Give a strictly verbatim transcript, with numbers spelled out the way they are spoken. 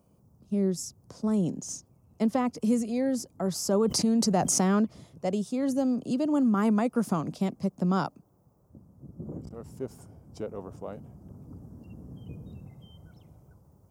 hears planes. In fact, his ears are so attuned to that sound that he hears them even when my microphone can't pick them up. It's our fifth jet overflight.